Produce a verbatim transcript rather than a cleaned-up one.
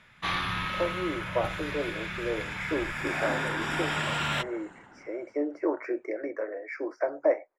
关于华盛顿游行的人数，记载为现场参与前一天就职典礼的人数三倍。